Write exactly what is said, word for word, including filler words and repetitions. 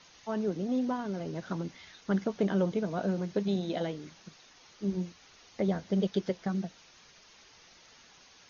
ตอนอยู่นิ่งๆบ้างอะไรอย่างเงี้ยค่ะมันมันก็เป็นอารมณ์ที่แบบว่าเออมันก็ดีอะไรอย่างเงี้ยค่ะอืมแต่อยากเป็นเด็กกิจกรรมแบบ